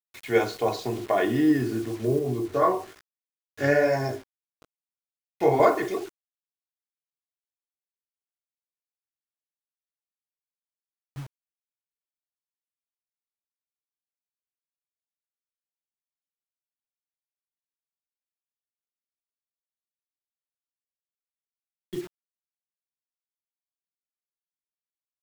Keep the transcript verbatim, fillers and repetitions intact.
tiver a situação do país e do mundo e tal. É... Pode, claro.